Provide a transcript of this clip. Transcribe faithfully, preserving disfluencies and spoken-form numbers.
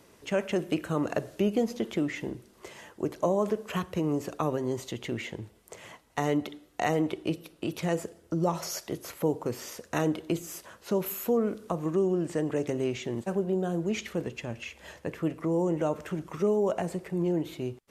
Church has become a big institution with all the trappings of an institution, and and it it has lost its focus, and it's so full of rules and regulations. That would be my wish for the church, that it would grow in love, it would grow as a community.